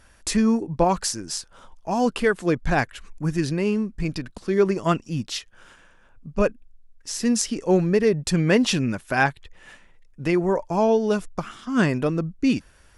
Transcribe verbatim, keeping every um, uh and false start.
Two boxes, all carefully packed, with his name painted clearly on each. But since he omitted to mention the fact, they were all left behind on the beach.